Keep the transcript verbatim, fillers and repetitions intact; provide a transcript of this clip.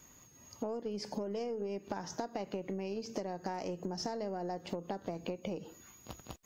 और इस खोले हुए पास्ता पैकेट में इस तरह का एक मसाले वाला छोटा पैकेट है।